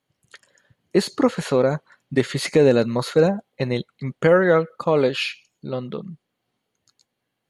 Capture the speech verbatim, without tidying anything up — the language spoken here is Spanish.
Es profesora de Física de la Atmósfera en el Imperial College London.